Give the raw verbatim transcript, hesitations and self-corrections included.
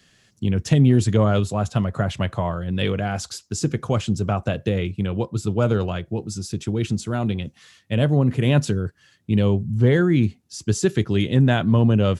you know, ten years ago, I was the last time I crashed my car, and they would ask specific questions about that day. You know, what was the weather like? What was the situation surrounding it? And everyone could answer, you know, very specifically in that moment of,